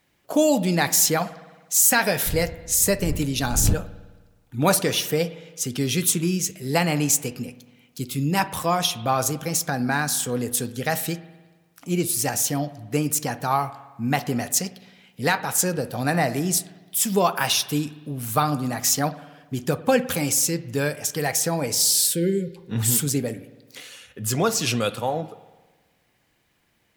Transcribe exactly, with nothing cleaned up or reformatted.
cours d'une action, ça reflète cette intelligence-là. Moi, ce que je fais, c'est que j'utilise l'analyse technique, qui est une approche basée principalement sur l'étude graphique et l'utilisation d'indicateurs mathématiques. Et là, à partir de ton analyse, tu vas acheter ou vendre une action, mais tu n'as pas le principe de est-ce que l'action est sur- mm-hmm. ou sous-évaluée. Dis-moi si je me trompe,